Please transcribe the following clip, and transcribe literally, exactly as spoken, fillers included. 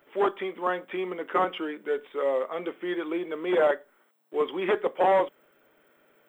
fourteenth ranked team in the country that's uh, undefeated leading the M E A C was we hit the pause